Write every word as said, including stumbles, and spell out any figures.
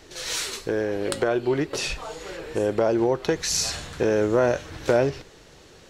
e, bel bulit, e, bel vortex e, ve bel